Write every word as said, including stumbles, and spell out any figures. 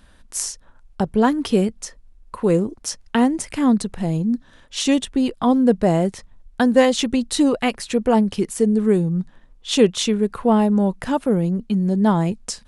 A blanket, quilt and counterpane should be on the bed, and there should be two extra blankets in the room should she require more covering in the night.